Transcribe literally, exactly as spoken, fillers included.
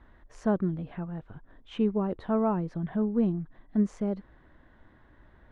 Suddenly, however, she wiped her eyes on her wing and said,